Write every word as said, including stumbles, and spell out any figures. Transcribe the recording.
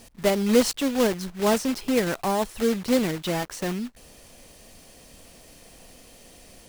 Then Mister Woods wasn't here all through dinner, Jackson.